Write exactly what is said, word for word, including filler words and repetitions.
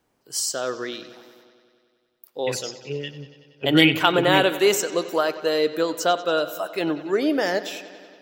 Sorry. Awesome. In, and then coming out of this, it looked like they built up a fucking rematch